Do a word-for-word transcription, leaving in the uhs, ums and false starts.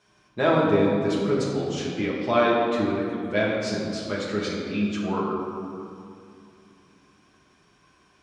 Now and then, this principle should be applied to an emphatic sentence by stressing each word.